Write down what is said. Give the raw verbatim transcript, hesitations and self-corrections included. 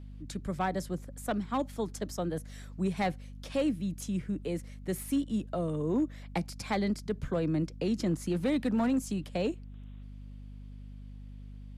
to provide us with some helpful tips on this, we have K V T, who is the C E O at Talent Deployment Agency. A very good morning to you, Kay.